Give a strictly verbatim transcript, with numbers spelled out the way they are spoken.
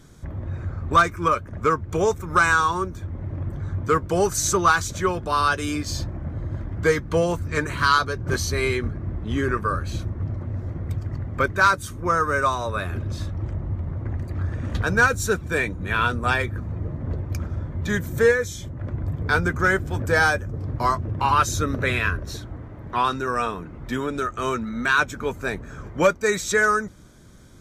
Like, look, they're both round. They're both celestial bodies. They both inhabit the same universe. But that's where it all ends. And that's the thing, man. Like, dude, Phish and the Grateful Dead are awesome bands on their own, doing their own magical thing. What they share in